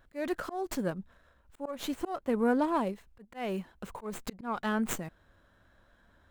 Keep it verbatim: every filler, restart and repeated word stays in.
her to call to them, for she thought they were alive, but they, of course, did not answer.